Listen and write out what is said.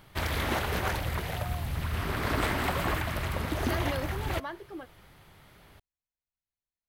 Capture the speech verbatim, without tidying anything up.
Me gusta lo romántico.